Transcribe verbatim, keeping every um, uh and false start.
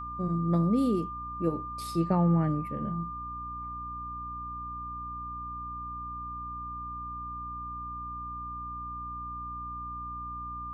嗯，能力有提高吗？你觉得？